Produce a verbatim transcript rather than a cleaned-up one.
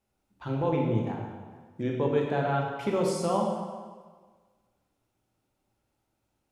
방법입니다. 율법을 따라 피로써